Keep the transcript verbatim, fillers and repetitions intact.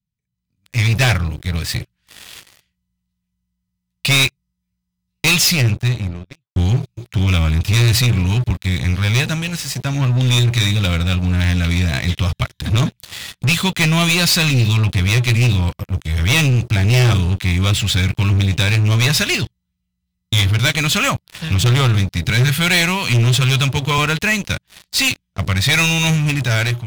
evitarlo, quiero decir. Que él siente, y lo dijo, tuvo la valentía de decirlo, porque en realidad también necesitamos algún líder que diga la verdad alguna vez en la vida en todas partes, ¿no? Dijo que no había salido lo que había querido, lo que habían planeado que iba a suceder con los militares, no había salido. Y es verdad que no salió. No salió el veintitrés de febrero y no salió tampoco ahora el treinta. Sí, aparecieron unos militares con